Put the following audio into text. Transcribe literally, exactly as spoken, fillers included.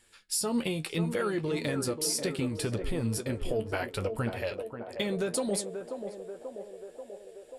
Some ink invariably ends up sticking to the pins and pulled back to the printhead, and that's almost